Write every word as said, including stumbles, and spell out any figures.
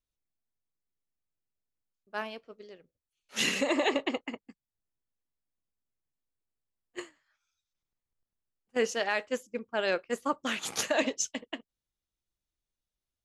Ben yapabilirim. Şey, ertesi gün para yok. Hesaplar gitti her şey.